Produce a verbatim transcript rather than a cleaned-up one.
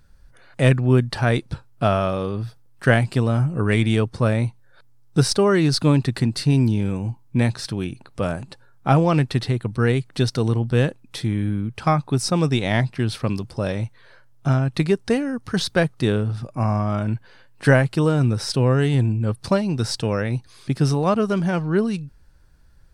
Ed Wood type of Dracula, a radio play. The story is going to continue next week, but I wanted to take a break just a little bit to talk with some of the actors from the play uh, to get their perspective on Dracula and the story and of playing the story, because a lot of them have really